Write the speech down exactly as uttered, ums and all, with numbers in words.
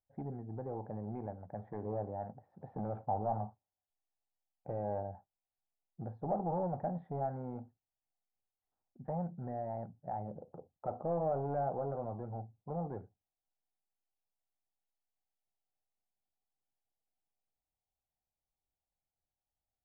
في بالنسبة لي هو كان الميلان، ما كانش الريال يعني، بس بس ده مش موضوعنا. آه بس برضه هو ما كانش يعني فاهم ما يعني كاكا ولا ولا رونالدينهو رونالدينهو.